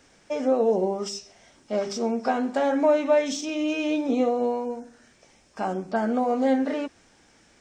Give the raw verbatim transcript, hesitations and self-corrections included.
Es un cantar moi baixiño, canta non en riba.